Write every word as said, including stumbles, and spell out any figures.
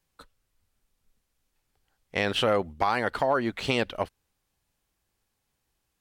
And so buying a car you can't afford